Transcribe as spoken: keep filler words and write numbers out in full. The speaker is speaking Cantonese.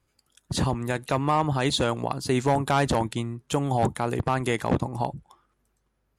尋日咁啱喺上環四方街撞見中學隔離班嘅舊同學